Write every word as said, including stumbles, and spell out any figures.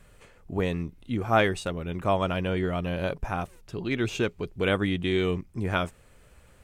when you hire someone. And Colin, I know you're on a path to leadership with whatever you do. You have